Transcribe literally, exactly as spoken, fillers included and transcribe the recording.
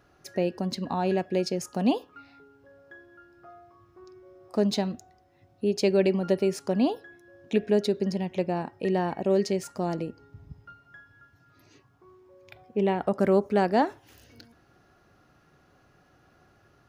పై కొంచెం oil apply చేసుకొని కొంచెం ఈ చెగోడి ముద్ద తీసుకొని క్లిప్లో చూపించినట్లుగా ఇలా రోల్ చేసుకోవాలి. ఇలా ఒక రోప్ లాగా